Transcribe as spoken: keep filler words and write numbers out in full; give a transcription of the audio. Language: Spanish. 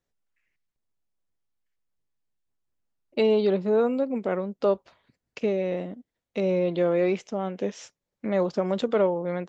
Eh, yo les estoy dando a comprar un top que eh, yo había visto antes. Me gusta mucho, pero obviamente